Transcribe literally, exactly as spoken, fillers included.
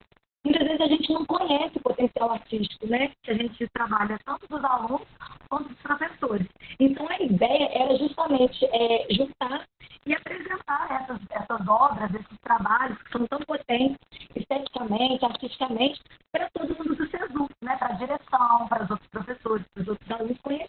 muitas vezes a gente não conhece o potencial artístico, né? Que a gente trabalha tanto dos alunos quanto dos professores. Então, a ideia era justamente é, juntar e apresentar essas, essas obras, esses trabalhos que são tão potentes, esteticamente, artisticamente, para todo mundo do SESU, né? Para a direção, para os outros professores, para os outros alunos conhecerem.